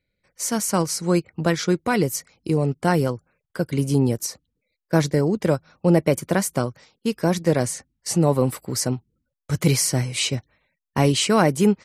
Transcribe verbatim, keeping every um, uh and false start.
Сосал свой большой палец, и он таял, как леденец. Каждое утро он опять отрастал, и каждый раз с новым вкусом. Потрясающе! А еще один